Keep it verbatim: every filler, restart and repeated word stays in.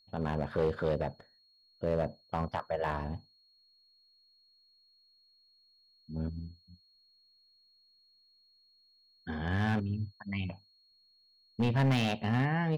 ประมาณแบบเคยเคยแบบเคยแบบลองจับเวลาไหมอืมอ่ามีแผนกมีแผนกอ่ามี